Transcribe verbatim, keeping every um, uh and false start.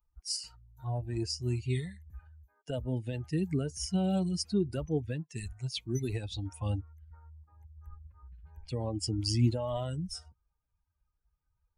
It's obviously here. Double vented. Let's uh let's do a double vented. Let's really have some fun. Throw on some Zedons.